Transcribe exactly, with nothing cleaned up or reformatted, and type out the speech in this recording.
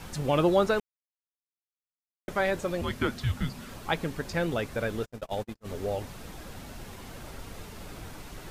It's one of the ones I if I had something like that too, because I can pretend like that I listen to all these on the wall.